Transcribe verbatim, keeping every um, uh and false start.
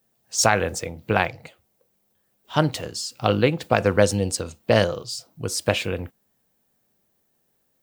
silencing blank. Hunters are linked by the resonance of bells with special